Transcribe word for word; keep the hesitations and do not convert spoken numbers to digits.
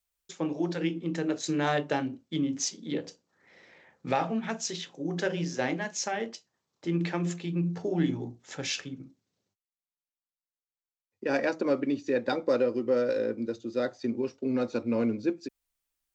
von Rotary International dann initiiert. Warum hat sich Rotary seinerzeit dem Kampf gegen Polio verschrieben? Ja, erst einmal bin ich sehr dankbar darüber, dass du sagst, den Ursprung neunzehnhundertneunundsiebzig.